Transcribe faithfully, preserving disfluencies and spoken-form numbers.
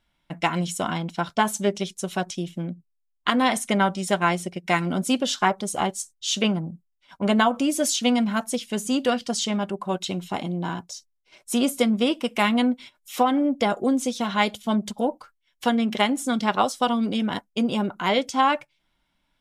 gar nicht so einfach, das wirklich zu vertiefen. Anna ist genau diese Reise gegangen und sie beschreibt es als Schwingen. Und genau dieses Schwingen hat sich für sie durch das Schema-Du-Coaching verändert. Sie ist den Weg gegangen von der Unsicherheit, vom Druck, von den Grenzen und Herausforderungen in ihrem Alltag